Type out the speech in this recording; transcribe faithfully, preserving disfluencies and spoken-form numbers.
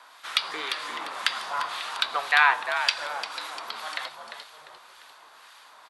ดีลงได้ได้